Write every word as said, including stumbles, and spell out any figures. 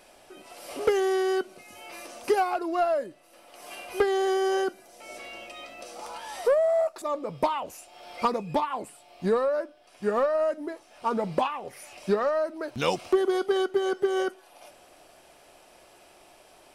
Beep! Get out of the way! Beep! Cause I'm the boss. I'm the boss. You heard? You heard me? I'm the boss. You heard me? Nope. Beep, beep, beep, beep, beep.